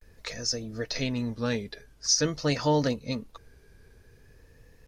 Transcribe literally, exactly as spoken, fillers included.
As a retaining blade, simply holding ink.